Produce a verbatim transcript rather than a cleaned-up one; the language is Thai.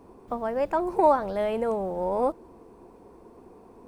โอ้ยไม่ต้องห่วงเลยหนู